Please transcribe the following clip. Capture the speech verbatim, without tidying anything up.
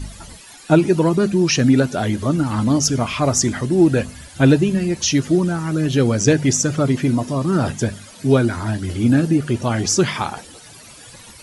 الإضرابات شملت أيضا عناصر حرس الحدود الذين يكشفون على جوازات السفر في المطارات والعاملين بقطاع الصحة.